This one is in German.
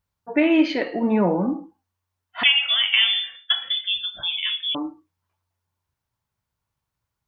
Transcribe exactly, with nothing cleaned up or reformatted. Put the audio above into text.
Europäische Union